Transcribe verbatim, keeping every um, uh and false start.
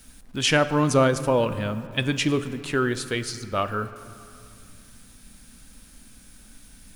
The chaperone's eyes followed him, and then she looked at the curious faces about her.